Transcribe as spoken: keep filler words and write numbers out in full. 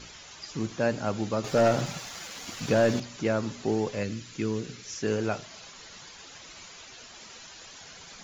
Sultan Abu Bakar, Gan Thiam Poh and Teo Ser Luck.